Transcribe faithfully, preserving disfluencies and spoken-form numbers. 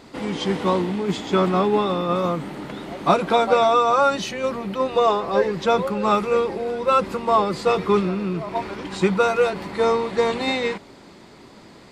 Küçük kalmış canavar, arkadaş yurduma alçakları uğratma sakın. Siber et gövdeni.